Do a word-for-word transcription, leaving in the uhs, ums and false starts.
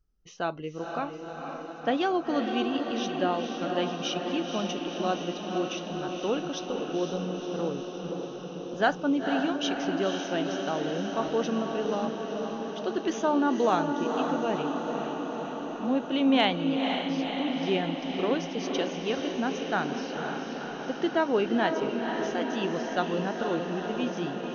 с саблей в руках, стоял около двери и ждал, когда ямщики кончат укладывать почту на только что поданную тройку. Заспанный приемщик сидел за своим столом, похожим на прилавок, что-то писал на бланке и говорил: «Мой племянник, студент, просит сейчас ехать на станцию. Так ты того, Игнатий, посади его с собой на тройку и довези.